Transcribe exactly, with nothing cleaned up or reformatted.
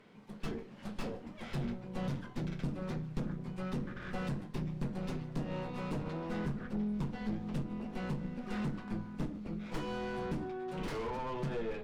Your lips